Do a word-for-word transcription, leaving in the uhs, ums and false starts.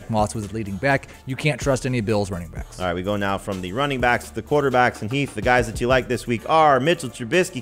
Moss was the leading back. You can't trust any Bills running backs. All right, we go now from the running backs to the quarterbacks. And Heath, the guys that you like this week are Mitchell Trubisky,